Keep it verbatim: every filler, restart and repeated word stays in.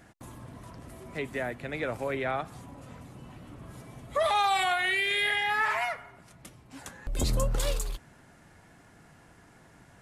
Hey, Dad, can I get a hoya? Hoya! Bitch, go play.